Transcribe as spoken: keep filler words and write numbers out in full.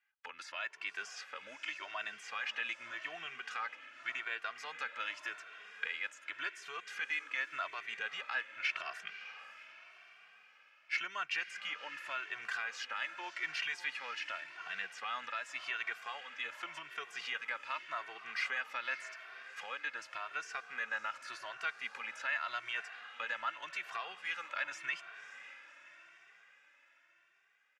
Bundesweit geht es vermutlich um einen zweistelligen Millionenbetrag, wie die Welt am Sonntag berichtet. Wer jetzt geblitzt wird, für den gelten aber wieder die alten Strafen. Schlimmer Jetski-Unfall im Kreis Steinburg in Schleswig-Holstein. Eine zweiunddreißigjährige Frau und ihr fünfundvierzigjähriger Partner wurden schwer verletzt. Freunde des Paares hatten in der Nacht zu Sonntag die Polizei alarmiert, weil der Mann und die Frau während eines nicht